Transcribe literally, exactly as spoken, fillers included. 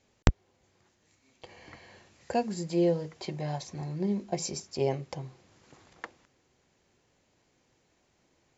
как сделать тебя основным ассистентом